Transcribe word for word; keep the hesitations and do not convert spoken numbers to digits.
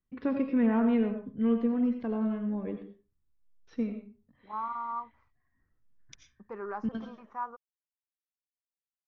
TikTok es que me da miedo. No lo tengo ni instalado en el móvil. Sí. Wow. Pero lo has No, utilizado